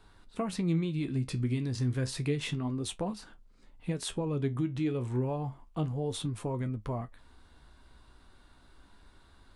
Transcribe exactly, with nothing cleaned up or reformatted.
Starting immediately to begin his investigation on the spot, he had swallowed a good deal of raw, unwholesome fog in the park.